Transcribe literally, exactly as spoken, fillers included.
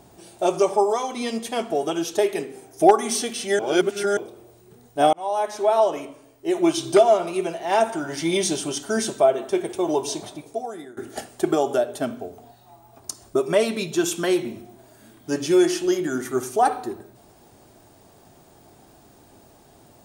of the Herodian temple that has taken forty-six years. Now, in all actuality, it was done even after Jesus was crucified. It took a total of sixty-four years to build that temple. But maybe, just maybe, the Jewish leaders reflected